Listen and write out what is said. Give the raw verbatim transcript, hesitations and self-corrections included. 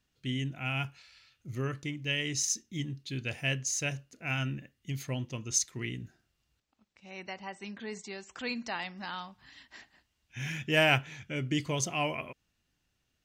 been a working days into the headset and in front of the screen. Okay, that has increased your screen time now. Yeah, uh, because our